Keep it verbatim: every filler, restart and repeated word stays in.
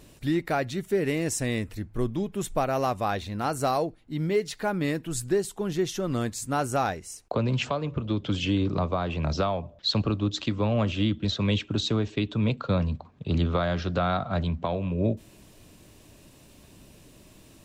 explica a diferença entre produtos para lavagem nasal e medicamentos descongestionantes nasais. Quando a gente fala em produtos de lavagem nasal, são produtos que vão agir principalmente para o seu efeito mecânico. Ele vai ajudar a limpar o muco.